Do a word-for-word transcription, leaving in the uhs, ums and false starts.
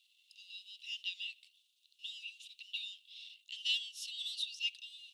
global pandemic. No, you fucking don't. And then someone else was like, oh,